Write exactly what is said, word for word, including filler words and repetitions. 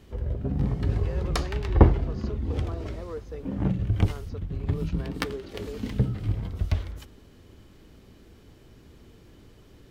Yeah, but mainly for simplifying everything, answered the Englishman, irritated.